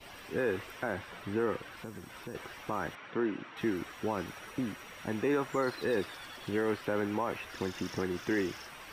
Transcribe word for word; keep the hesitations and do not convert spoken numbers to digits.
is S zero seven six five three two one E, and date of birth is zero seven March twenty twenty-three.